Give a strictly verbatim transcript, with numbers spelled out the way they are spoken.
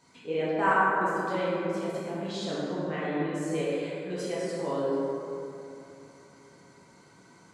In realtà questo genere di musica si capisce un po' meglio se lo si ascolta